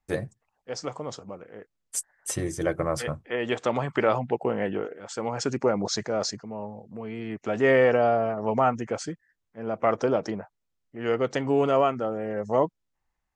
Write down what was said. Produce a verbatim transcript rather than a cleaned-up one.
Sí, Eso las conoces, vale. Eh, sí, sí la eh, conozco. ellos estamos inspirados un poco en ello. Hacemos ese tipo de música así como muy playera, romántica, así, en la parte latina. Y luego tengo una banda de rock